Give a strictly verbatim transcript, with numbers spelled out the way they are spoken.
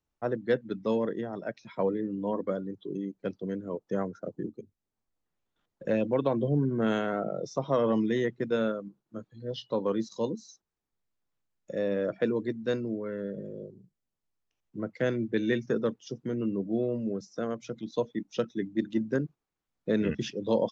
علي بجد بتدور ايه على الاكل حوالين النار بقى اللي انتوا ايه كلتوا منها وبتاع ومش عارف ايه وكده. آه برضه عندهم آه صحراء رملية كده، ما فيهاش تضاريس خالص. آه حلوة جدا، ومكان بالليل تقدر تشوف منه النجوم والسماء بشكل صافي بشكل كبير جدا، لأن مم. مفيش إضاءة